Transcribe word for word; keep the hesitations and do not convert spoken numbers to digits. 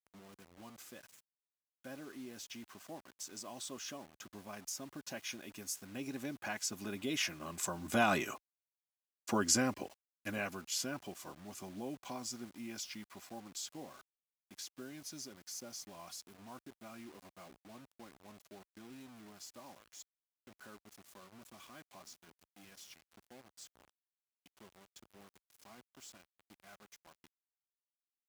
more than one-fifth. Better E S G performance is also shown to provide some protection against the negative impacts of litigation on firm value. For example, an average sample firm with a low positive E S G performance score experiences an excess loss in market value of about one point one four billion U S dollars, compared with a firm with a high positive E S G performance score, equivalent to more than five percent of the average market.